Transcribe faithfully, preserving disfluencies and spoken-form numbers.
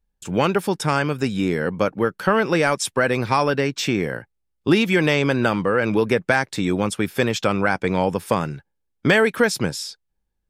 wonderful time of the year, but we're currently out spreading holiday cheer. Leave your name and number, and we'll get back to you once we've finished unwrapping all the fun. Merry Christmas!